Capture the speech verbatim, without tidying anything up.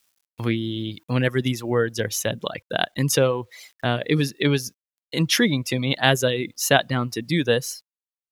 we whenever these words are said like that. And so uh, it was it was intriguing to me as I sat down to do this,